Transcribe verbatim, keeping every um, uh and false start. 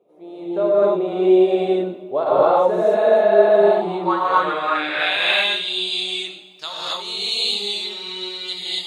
في ترميم وأرسلهم